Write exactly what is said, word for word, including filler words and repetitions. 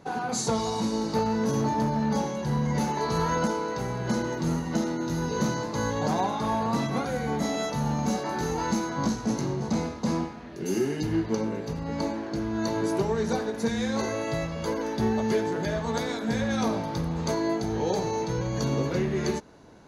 Hey buddy, the stories I can tell, I've been through heaven and hell. Oh, the lady is